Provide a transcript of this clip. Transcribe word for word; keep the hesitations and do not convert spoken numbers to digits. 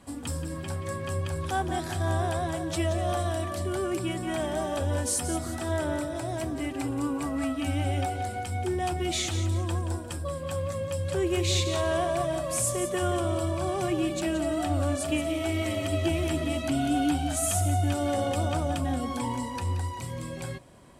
همه خنجر توی دست و خنده روی لبشون، توی شب صدای جز گریه بی صدا نبود.